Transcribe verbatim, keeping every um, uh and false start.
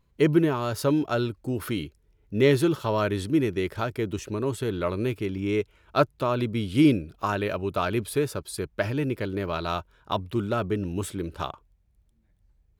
ابن اَعْصَم الکوفی، نیز الخوارزمی نے دیکھا کہ دشمنوں سے لڑنے کے لیے الطالبیّین آلِ ابو طالب سے سب سے پہلے نکلنے والا عبد اللہ بن مسلم تھا۔